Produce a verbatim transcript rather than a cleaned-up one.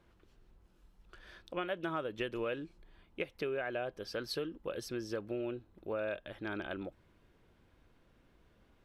طبعا عندنا هذا جدول يحتوي على تسلسل واسم الزبون وهنا المقيم.